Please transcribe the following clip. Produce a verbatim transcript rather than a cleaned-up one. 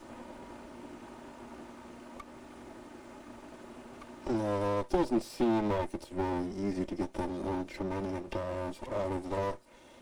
Now, it doesn't seem like it's very easy to get those Ultraminium dials out of that